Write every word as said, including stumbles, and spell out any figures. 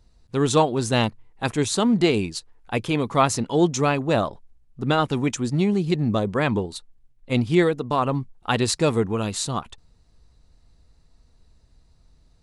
The result was that, after some days, I came across an old dry well, the mouth of which was nearly hidden by brambles, and here at the bottom I discovered what I sought.